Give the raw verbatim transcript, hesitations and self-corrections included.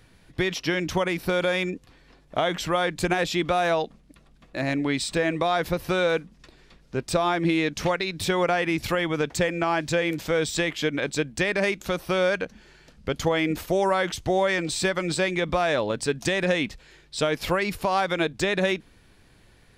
Bitch, June twenty thirteen, Oaks Road, Tanashi Bale. And we stand by for third. The time here, twenty-two and eighty-three with a ten nineteen first section. It's a dead heat for third between Four Oaks Boy and Seven Zenga Bale. It's a dead heat. So three five and a dead heat.